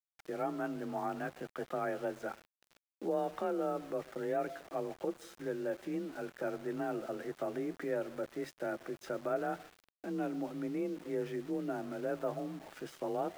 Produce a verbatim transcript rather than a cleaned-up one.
احتراما لمعاناة قطاع غزة. وقال بطريرك القدس للاتين الكاردينال الإيطالي بيير باتيستا بيتسابالا أن المؤمنين يجدون ملاذهم في الصلاة